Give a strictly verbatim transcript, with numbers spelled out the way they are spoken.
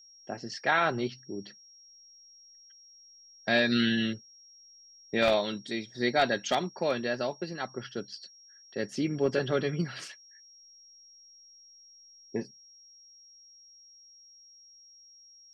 Das ist gar nicht gut. Ähm, ja, und ich sehe gerade, der Trump-Coin, der ist auch ein bisschen abgestürzt. Der hat sieben Prozent heute minus. Ist,